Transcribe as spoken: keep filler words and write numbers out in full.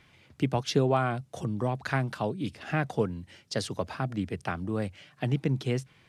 พี่ป๊อกเชื่อว่าคนรอบข้างเขาอีกห้าคนจะสุขภาพดีไปตามด้วยอันนี้เป็นเคส